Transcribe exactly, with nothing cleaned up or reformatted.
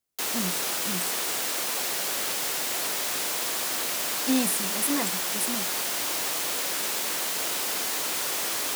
Isso, isso. Isso, esse mesmo, esse mesmo.